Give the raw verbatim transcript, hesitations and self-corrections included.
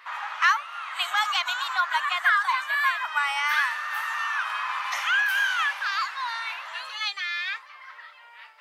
เอ้าในเมื่อแกไม่มีนมแล้วแกจะใส่เสื้อในทำไมอ่ะ